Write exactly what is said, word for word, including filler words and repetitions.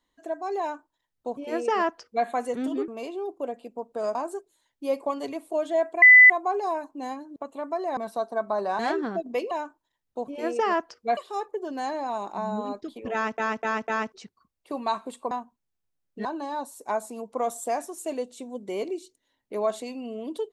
trabalhar, porque Exato. vai fazer tudo Uhum. mesmo por aqui por casa, e aí quando ele for já é para trabalhar, né? Para trabalhar, começar a trabalhar e Aham. foi bem lá, porque Exato. vai rápido, né? A, a- Muito que, o, prá- prá- prático. que o Marcos come- lá, né? Assim, o processo seletivo deles eu achei muito